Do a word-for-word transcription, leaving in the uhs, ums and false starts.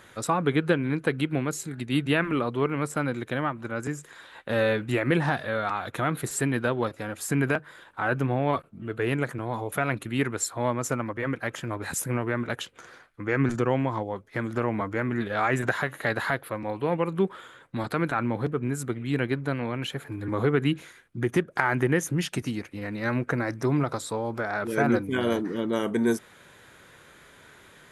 صعب جدا ان انت تجيب ممثل جديد يعمل الادوار اللي مثلا اللي كريم عبد العزيز آه، بيعملها، آه، ع- كمان في السن دوت يعني في السن ده. على قد ما هو مبين لك ان هو هو فعلا كبير، بس هو مثلا لما بيعمل اكشن هو بيحسسك ان هو بيعمل اكشن. لما بيعمل دراما هو بيعمل دراما، بيعمل عايز يضحكك هيضحكك. فالموضوع برضو معتمد على الموهبة بنسبة كبيرة جدا، وانا شايف ان الموهبة دي بتبقى عند ناس مش كتير. يعني انا ممكن اعدهم لك على الصوابع يعني فعلا. فعلا انا بالنسبه